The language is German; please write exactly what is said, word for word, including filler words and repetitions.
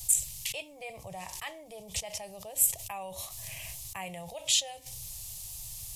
in dem oder an dem Klettergerüst auch eine Rutsche